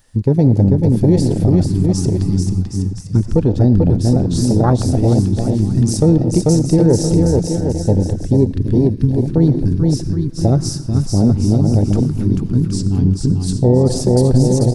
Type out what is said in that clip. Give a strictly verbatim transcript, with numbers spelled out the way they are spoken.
Giving them giving the first first first I put it in with such slight hand and so dexterously that it appeared to be three pence. Thus, with one hand I took the boots, nine boots, or sixpence,